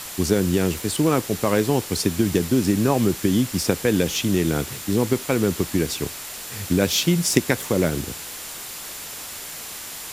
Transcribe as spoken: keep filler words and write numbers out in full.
aux Indiens. Je fais souvent la comparaison entre ces deux. Il y a deux énormes pays qui s'appellent la Chine et l'Inde. Ils ont à peu près la même population. La Chine, c'est quatre fois l'Inde.